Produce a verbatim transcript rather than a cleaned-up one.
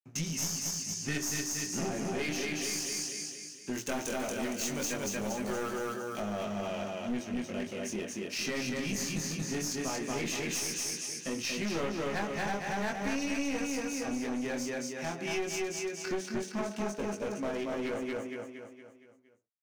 These, this, this, vivacious. There's Doctor Uh, she must have a longer uh, username, but I can't see it. Shandice, this, vivacious. And she wrote, happy, I'm going to guess, happy is Christmas podcast. That's my,